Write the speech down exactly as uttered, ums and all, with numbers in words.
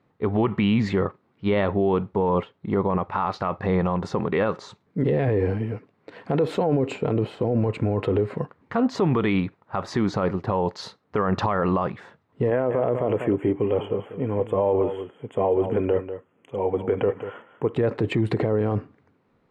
It would be easier. Yeah, it would, but you're going to pass that pain on to somebody else. Yeah, yeah, yeah. And there's so much, and there's so much more to live for. Can somebody have suicidal thoughts their entire life? Yeah, I've, I've had a few people that have, you know, it's always, it's always been there. It's always been there. But yet they choose to carry on.